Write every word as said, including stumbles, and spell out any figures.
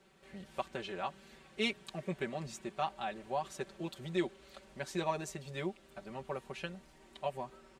puis partagez-la. Et en complément, n'hésitez pas à aller voir cette autre vidéo. Merci d'avoir regardé cette vidéo. À demain pour la prochaine. Au revoir.